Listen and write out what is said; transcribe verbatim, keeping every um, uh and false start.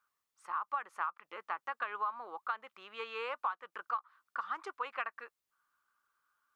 சாப்பாடு சாப்பிட்டுட்டு தட்டை கழுவாம உக்காந்து டிவியையே பார்த்துட்டு இருக்கோம். காஞ்சு போய் கிடக்கு.